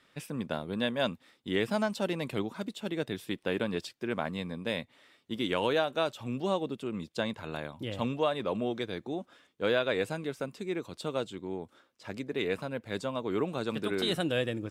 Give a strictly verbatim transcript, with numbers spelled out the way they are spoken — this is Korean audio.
했습니다. 왜냐하면 예산안 처리는 결국 합의 처리가 될 수 있다 이런 예측들을 많이 했는데 이게 여야가 정부하고도 좀 입장이 달라요. 예. 정부안이 넘어오게 되고 여야가 예산결산 특위를 거쳐가지고 자기들의 예산을 배정하고 이런 과정들을 쪽지 예산 넣어야 되는 거죠.